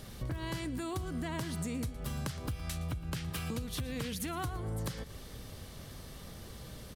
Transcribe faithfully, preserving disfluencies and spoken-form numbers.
Пройдут дожди, лучше ждет.